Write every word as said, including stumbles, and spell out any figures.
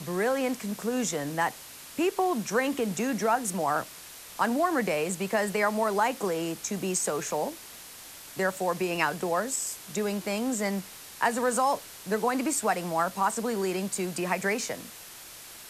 brilliant conclusion that people drink and do drugs more on warmer days because they are more likely to be social, therefore being outdoors, doing things, and as a result, they're going to be sweating more, possibly leading to dehydration.